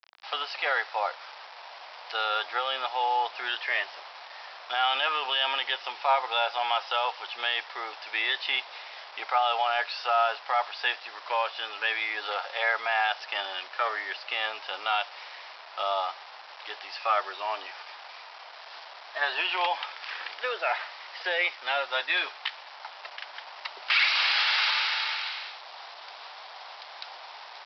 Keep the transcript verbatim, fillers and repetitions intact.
For the scary part, the drilling the hole through the transom. Now inevitably I'm going to get some fiberglass on myself, which may prove to be itchy. You probably want to exercise proper safety precautions, maybe use an air mask and cover your skin to not uh, get these fibers on you. As usual, do as I say, not as I do.